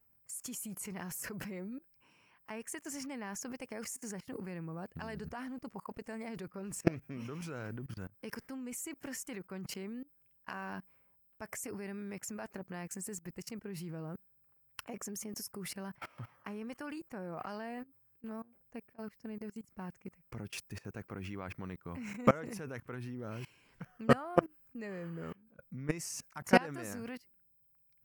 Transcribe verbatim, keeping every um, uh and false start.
s tisíci násobím. A jak se to začne násobit, tak já už si to začnu uvědomovat, mm. ale dotáhnu to pochopitelně až do konce. Dobře, dobře. Jako tu misi prostě dokončím a pak si uvědomím, jak jsem byla trapná, jak jsem se zbytečně prožívala a jak jsem si něco zkoušela. A je mi to líto, jo, ale no, tak ale už to nejde vzít zpátky. Tak. Proč ty se tak prožíváš, Moniko? Proč se tak prožíváš? No, nevím, no. Miss Akademie.